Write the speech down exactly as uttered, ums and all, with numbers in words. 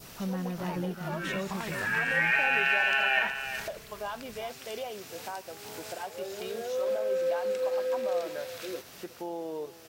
佢買咪帶個女朋友收他去玩。Pagava inverso teria isso, tá? Que eu pra assistir o show da Lady Gaga em Copacabana. Tipo,